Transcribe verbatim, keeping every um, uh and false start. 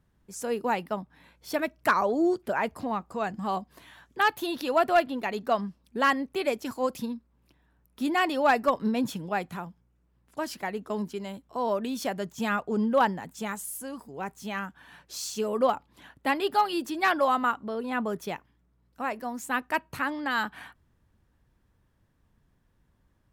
所以我会讲，什么狗都爱看看吼。那天气我都已经甲你讲，难得的即好天，今仔日我会讲毋免穿外套。我是甲你讲真诶，哦，你写得真温暖啊，真舒服啊，真烧热。但你讲伊真正热嘛，无影无食。我会讲三角汤啦。